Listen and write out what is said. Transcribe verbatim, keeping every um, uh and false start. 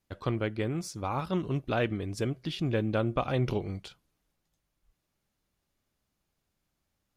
der Konvergenz waren und bleiben in sämtlichen Ländern beeindruckend.